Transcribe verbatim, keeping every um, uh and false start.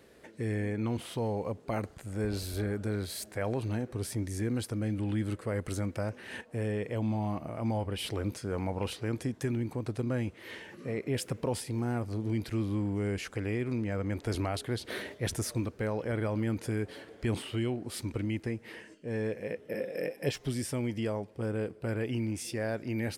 É, não só a parte das, das telas, não é, por assim dizer, mas também do livro que vai apresentar. É, é, uma, é uma obra excelente, é uma obra excelente e tendo em conta também é, este aproximar do, do intro do chocalheiro, nomeadamente das máscaras, esta segunda pele é realmente, penso eu, se me permitem, a, a, a exposição ideal para, para iniciar e neste